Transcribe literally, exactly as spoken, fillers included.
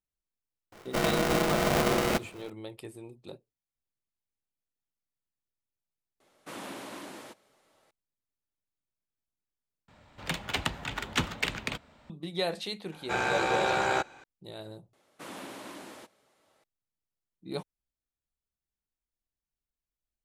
Yeni mezun hakkında düşünüyorum ben kesinlikle. Bir gerçeği Türkiye'nin galiba. Yani. Yok.